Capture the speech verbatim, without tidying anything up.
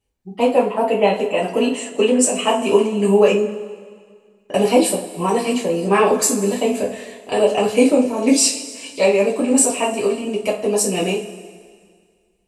خايفة من الحركة دي على فكرة. أنا كل كل ما أسأل حد يقول لي اللي هو إيه، أنا خايفة. ما هو أنا خايفة يا جماعة، أقسم بالله خايفة. أنا أنا خايفة ما أتعلمش. يعني أنا كل ما أسأل حد يقول لي إن الكابتن مثلا رماه.